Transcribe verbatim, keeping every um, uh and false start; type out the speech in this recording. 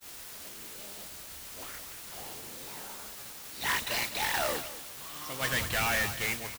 Sounds like that guy at Game One.